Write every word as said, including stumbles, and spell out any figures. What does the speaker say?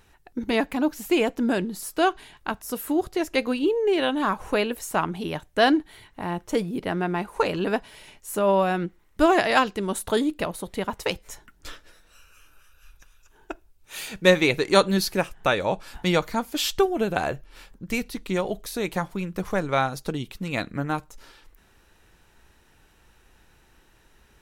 Men jag kan också se ett mönster att så fort jag ska gå in i den här självsamheten, eh, tiden med mig själv, så eh, börjar jag alltid med att stryka och sortera tvätt. Men vet du, ja, nu skrattar jag, men jag kan förstå det där. Det tycker jag också är kanske inte själva strykningen, men att